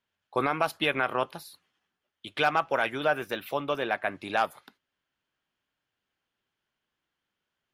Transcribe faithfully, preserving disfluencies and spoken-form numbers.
con ambas piernas rotas, y clama por ayuda desde el fondo del acantilado.